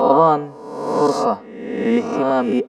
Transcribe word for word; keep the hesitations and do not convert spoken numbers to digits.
طبعا فرصة للاهتمام